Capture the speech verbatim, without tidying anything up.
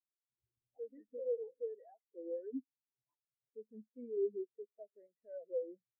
So here's the little kid afterwards. You can see he's just suffering terribly